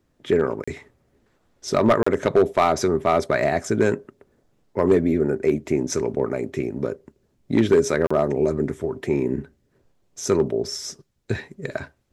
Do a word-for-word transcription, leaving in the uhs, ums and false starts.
generally. So I might write a couple of five seven fives by accident, or maybe even an eighteen syllable or nineteen, but usually it's like around eleven to fourteen syllables. Yeah.